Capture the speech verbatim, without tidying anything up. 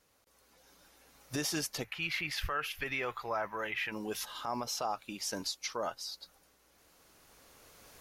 This is Takeshi's first video collaboration with Hamasaki since Trust.